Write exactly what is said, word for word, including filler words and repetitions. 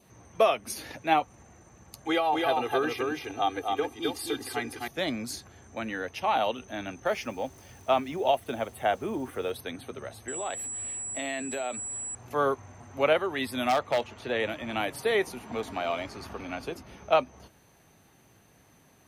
Bugs. Now, we all we have all an aversion. Have an aversion. Um, if you um, don't if you eat don't certain, certain kinds of things when you're a child and impressionable, um, you often have a taboo for those things for the rest of your life. And um, for whatever reason in our culture today in, in the United States, which most of my audience is from the United States, um,